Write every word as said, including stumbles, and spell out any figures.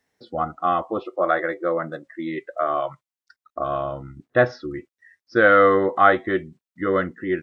this one. Uh, first of all, I gotta go and then create um, um, test suite. So I could go and create